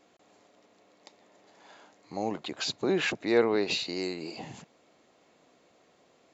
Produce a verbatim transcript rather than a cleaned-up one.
мультик вспыш первые серии